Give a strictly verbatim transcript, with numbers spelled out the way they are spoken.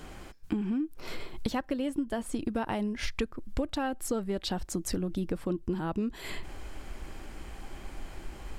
Mhm. Ich habe gelesen, dass Sie über ein Stück Butter zur Wirtschaftssoziologie gefunden haben.